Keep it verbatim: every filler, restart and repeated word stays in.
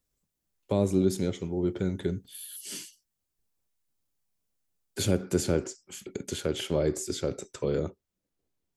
Basel wissen wir ja schon, wo wir pennen können. Das ist halt, das ist halt, das ist halt Schweiz, das ist halt teuer.